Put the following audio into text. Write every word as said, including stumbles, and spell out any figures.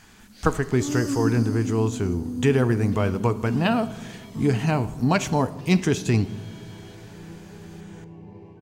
Perfectly straightforward individuals who did everything by the book, but now you have much more interesting